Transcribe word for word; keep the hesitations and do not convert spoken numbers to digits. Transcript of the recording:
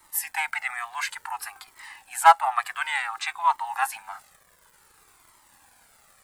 епидемиолошки проценки и затоа Македонија ја очекува долга зима.